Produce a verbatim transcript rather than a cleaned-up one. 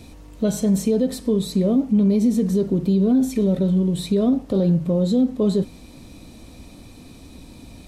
La sanció d'expulsió només és executiva si la resolució que la imposa posa